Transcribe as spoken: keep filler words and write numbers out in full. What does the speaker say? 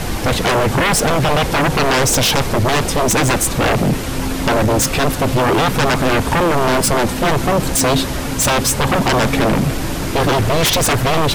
Durch eine groß angelegte Europameisterschaft mit mehr Teams ersetzt werden. Allerdings kämpfte die UEFA nach ihrer Gründung neunzehnhundertvierundfünfzig selbst noch um Anerkennung. Ihre Idee stieß auf wenig